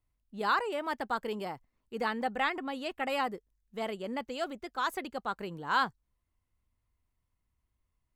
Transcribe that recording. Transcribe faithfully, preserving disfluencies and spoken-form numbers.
யார ஏமாத்த பாக்குறீங்க? இது அந்த பிராண்ட் மையே கிடையாது. வேற என்னத்தையோ வித்து காசடிக்க பாக்குறீங்களா?